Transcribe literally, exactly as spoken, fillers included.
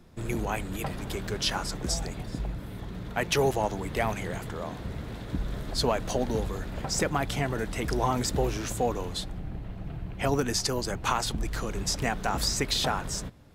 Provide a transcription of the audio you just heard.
knew I needed to get good shots of this thing. I drove all the way down here after all. So I pulled over, set my camera to take long exposure photos, held it as still as I possibly could, and snapped off six shots.